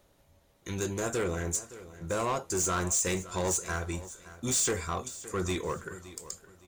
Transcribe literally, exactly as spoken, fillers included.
In the Netherlands, Bellot designed Saint Paul's Abbey, Oosterhout, for the order.